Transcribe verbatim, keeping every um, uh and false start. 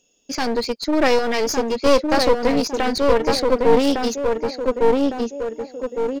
lisandusid suurejoonelised ideed tasuta ühistranspordist kogu riigis.